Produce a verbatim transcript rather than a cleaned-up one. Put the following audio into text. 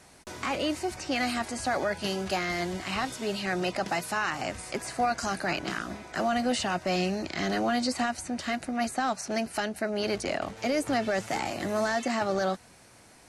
At eight fifteen, I have to start working again. I have to be in hair and makeup by five. It's four o'clock right now. I want to go shopping, and I want to just have some time for myself, something fun for me to do. It is my birthday. I'm allowed to have a little